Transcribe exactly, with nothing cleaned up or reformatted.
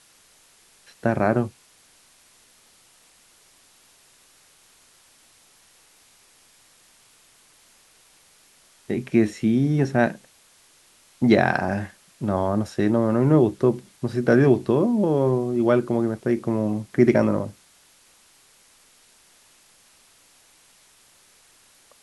Está raro. Es que sí, o sea, ya. No, no sé, no, no, no me gustó. No sé si a ti te gustó o igual como que me estáis como criticando nomás.